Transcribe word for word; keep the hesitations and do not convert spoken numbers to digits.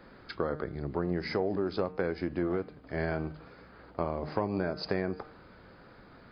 describing. You know, bring your shoulders up as you do it, and uh, from that standpoint,